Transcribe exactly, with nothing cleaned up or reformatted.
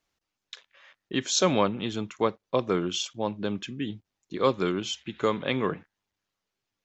If someone isn't what others want them to be, the others become angry.